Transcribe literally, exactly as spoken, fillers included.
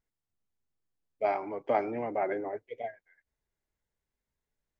Vào một tuần nhưng mà bạn ấy nói chia tay.